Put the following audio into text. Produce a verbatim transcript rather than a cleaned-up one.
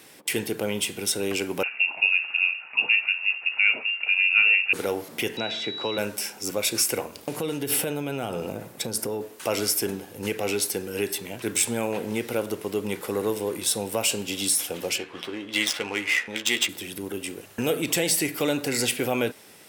Świętej pamięci profesora Jerzego Bartosika wybrał piętnaście kolęd z waszych stron. Są kolendy fenomenalne, często o parzystym, nieparzystym rytmie, które brzmią nieprawdopodobnie kolorowo i są waszym dziedzictwem, waszej kultury i dziedzictwem moich dzieci, które się tu urodziły. No i część z tych kolęd też zaśpiewamy